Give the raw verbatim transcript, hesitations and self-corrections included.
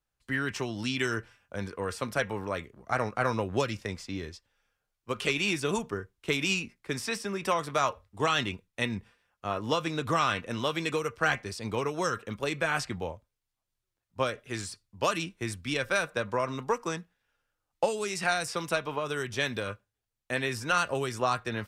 spiritual leader and or some type of like I don't I don't know what he thinks he is. But K D is a hooper. K D consistently talks about grinding and uh, loving the grind and loving to go to practice and go to work and play basketball. But his buddy, his B F F that brought him to Brooklyn, always has some type of other agenda and is not always locked in